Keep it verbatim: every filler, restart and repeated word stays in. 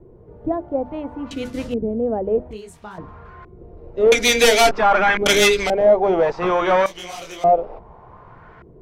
क्या कहते इसी क्षेत्र के रहने वाले तेजपाल? एक दिन देखा चार गाय मर गई, मैंने कहा कोई वैसे ही हो गया, वो बीमार बीमार